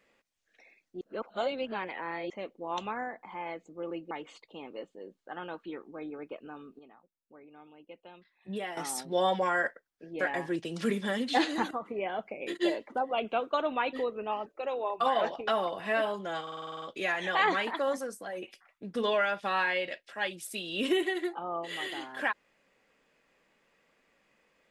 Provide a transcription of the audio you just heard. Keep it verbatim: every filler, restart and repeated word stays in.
The only thing on I said Walmart has really priced canvases. I don't know if you're where you were getting them, you know, where you normally get them. Yes, um, Walmart yeah. for everything, pretty much. Oh yeah, okay, good. Because I'm like, don't go to Michael's and all. Go to Walmart. Oh, oh, hell no. Yeah, no. Michael's is like glorified, pricey. Oh my god. Crap.